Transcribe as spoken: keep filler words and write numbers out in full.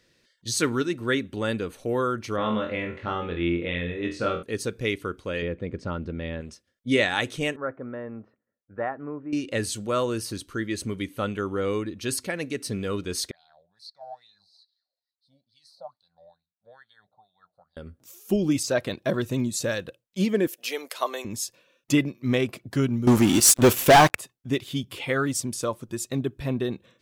Just a really great blend of horror, drama, and comedy, and it's a it's a pay for play. I think it's on demand. Yeah, I can't recommend that movie as well as his previous movie Thunder Road. Just kind of get to know this guy. This guy is he, he's something, man. Very very cool work for him. Fully second everything you said. Even if Jim Cummings didn't make good movies, the fact that he carries himself with this independent